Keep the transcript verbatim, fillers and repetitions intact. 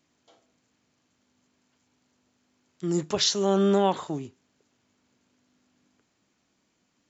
ну и пошла нахуй